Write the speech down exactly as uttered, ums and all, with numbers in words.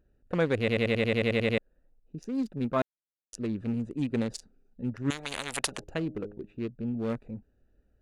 Come over here. He seized me by the sleeve in his eagerness and drew me over to the table at which he had been working.